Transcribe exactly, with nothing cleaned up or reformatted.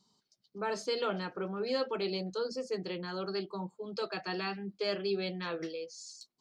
Barcelona, promovido por el entonces entrenador del conjunto catalán Terry Venables.